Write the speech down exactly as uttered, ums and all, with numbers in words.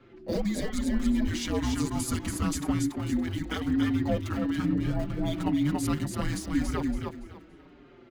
All these hits is being your shout out as the second best twice, twice, winning every any alternative. Me coming in second place.